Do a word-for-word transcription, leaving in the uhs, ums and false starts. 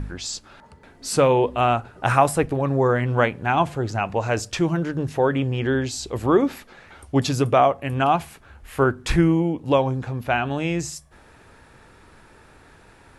So uh, a house like the one we're in right now, for example, has two hundred forty meters of roof, which is about enough for two low-income families